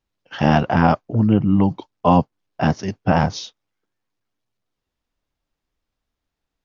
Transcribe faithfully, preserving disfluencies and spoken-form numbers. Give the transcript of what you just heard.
Had I only looked up as it passed!